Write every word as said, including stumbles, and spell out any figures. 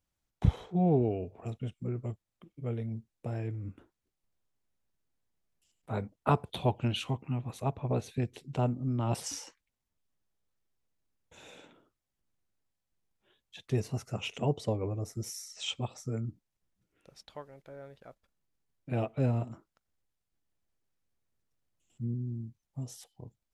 Puh, lass mich mal über, überlegen. Beim, beim Abtrocknen, ich trockne was ab, aber es wird dann nass. Ich hätte jetzt was gesagt, Staubsauger, aber das ist Schwachsinn. Das trocknet leider nicht ab. Ja, ja. Hm, was trocknet?